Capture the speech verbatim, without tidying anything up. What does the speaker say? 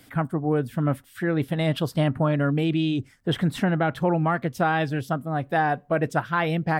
comfortable with from a purely financial standpoint, or maybe there's concern about total market size or something like that, but it's a high impact